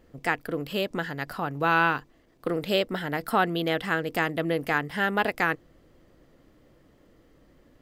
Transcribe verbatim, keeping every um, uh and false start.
การกรุงเทพมหานครว่ากรุงเทพมหานครมีแนวทางในการดำเนินการห้ามาตรการ